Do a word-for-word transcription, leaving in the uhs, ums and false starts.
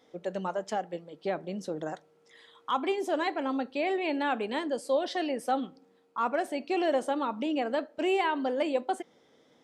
விட்டது மதச்சார்பின்மைக்கு அப்படின்னு சொல்றார். அப்படின்னு சொன்னா இப்ப நம்ம கேள்வி என்ன அப்படின்னா, இந்த சோஷலிசம் அப்புறம் செக்யுலரிசம் அப்படிங்கிறத ப்ரீஆம்பிள்ல எப்ப